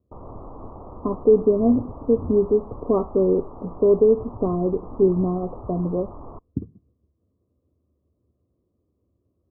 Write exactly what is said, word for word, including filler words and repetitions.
After Jenna refuses to cooperate, the soldiers decide she is not expendable.